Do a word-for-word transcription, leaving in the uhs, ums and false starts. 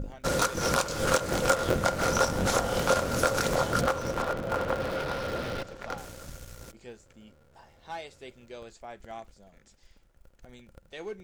because the highest they can go is five drop zones. I mean, they wouldn't